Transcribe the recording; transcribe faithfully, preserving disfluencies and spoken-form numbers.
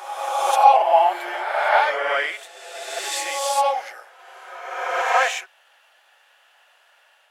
How long to evaluate the deceased soldier?